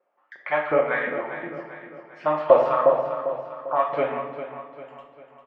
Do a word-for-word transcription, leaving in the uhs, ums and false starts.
quatre-vingt-douze, cent soixante, Antony.